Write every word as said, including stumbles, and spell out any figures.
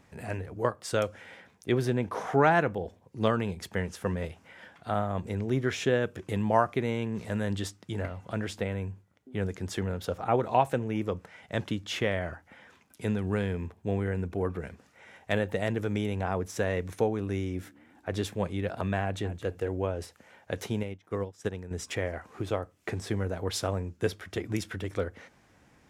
and it worked. So it was an incredible learning experience for me um, in leadership, in marketing, and then just, you know, understanding, you know, the consumer themselves. I would often leave an empty chair in the room when we were in the boardroom. And at the end of a meeting, I would say, before we leave, I just want you to imagine that there was a teenage girl sitting in this chair who's our consumer that we're selling this partic- these particular